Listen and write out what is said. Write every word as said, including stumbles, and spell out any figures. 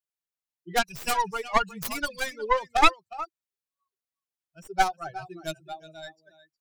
We got to celebrate Argentina winning the World Cup. That's about right. I think that's about what I expect.